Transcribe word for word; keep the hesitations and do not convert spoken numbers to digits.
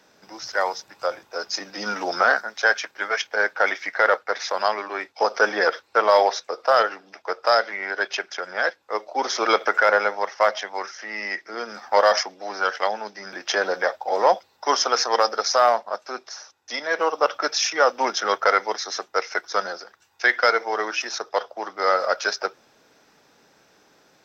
industria ospitalității din lume în ceea ce privește calificarea personalului hotelier, de la ospătari, bucătari, recepționieri. Cursurile pe care le vor face vor fi în orașul Buzeș, la unul din liceele de acolo. Cursurile se vor adresa atât tinerilor, dar cât și adulților care vor să se perfecționeze. Cei care vor reuși să parcurgă aceste